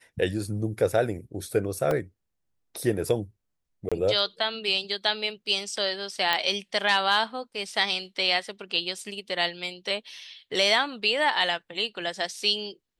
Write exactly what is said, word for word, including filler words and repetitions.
Ellos nunca salen, usted no sabe quiénes son, ¿verdad? Yo también, yo también pienso eso, o sea, el trabajo que esa gente hace, porque ellos literalmente le dan vida a la película, o sea, sin